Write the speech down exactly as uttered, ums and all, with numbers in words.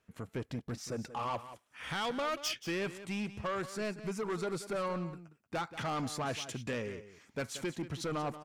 for fifty percent off. How much? fifty percent. Visit rosettastone dot com slash today. That's fifty percent off